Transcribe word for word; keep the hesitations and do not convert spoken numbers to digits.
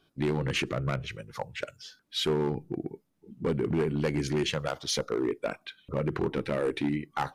the ownership and management functions. So, but the legislation have to separate that. The Port Authority Act